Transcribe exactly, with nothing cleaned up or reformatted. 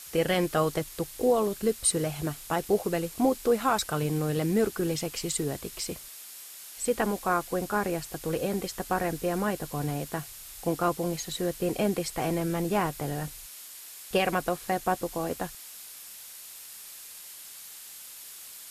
Rentoutettu kuollut lypsylehmä tai puhveli muuttui haaskalinnuille myrkylliseksi syötiksi. Sitä mukaan kuin karjasta tuli entistä parempia maitokoneita, kun kaupungissa syötiin entistä enemmän jäätelöä, kermatoffee-patukoita